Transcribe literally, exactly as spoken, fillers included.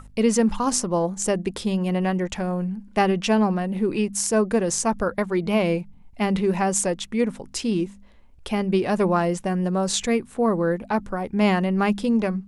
"It is impossible," said the king in an undertone, "that a gentleman who eats so good a supper every day, and who has such beautiful teeth, can be otherwise than the most straightforward, upright man in my kingdom."